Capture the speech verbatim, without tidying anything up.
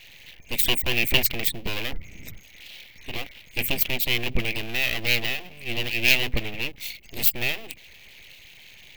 Next file reference condition போகலாம். ஓகேவா, reference condition என்ன பண்ணிக்கணும்னா அதே தான், இதை இதே தான் பண்ணிக்கணும். ஜஸ்ட் நான்